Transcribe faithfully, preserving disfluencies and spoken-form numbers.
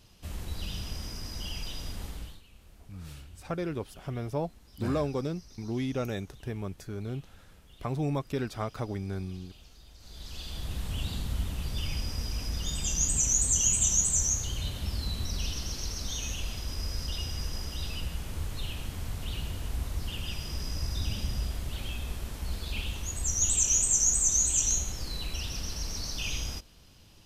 사례를 접하면서 놀라운 네. 거는 로이라는 엔터테인먼트는 방송음악계를 장악하고 있는